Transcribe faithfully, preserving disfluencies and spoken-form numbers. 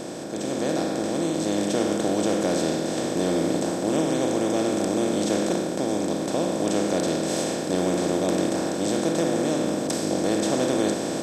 그중에 맨 앞부분이 이제 일 절부터 오 절까지 내용입니다. 오늘 우리가 보려고 하는 부분은 이 절 끝부분부터 오 절까지 내용을 보려고 합니다. 이 절 끝에 보면 뭐 맨 처음에도 그랬